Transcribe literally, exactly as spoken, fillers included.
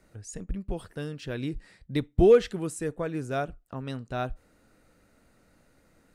É sempre importante ali, depois que você equalizar, aumentar